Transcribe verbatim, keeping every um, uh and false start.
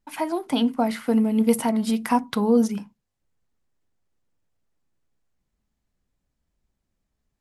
Faz um tempo, acho que foi no meu aniversário de quatorze.